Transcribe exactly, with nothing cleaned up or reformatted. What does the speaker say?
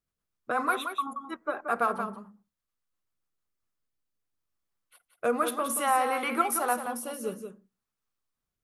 Bah, moi, je pensais pas... Ah, pardon. Euh, moi, je pensais à l'élégance à la française.